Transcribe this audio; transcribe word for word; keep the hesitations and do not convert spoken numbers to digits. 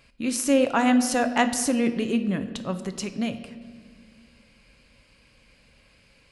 You see, I am so absolutely ignorant of the technique.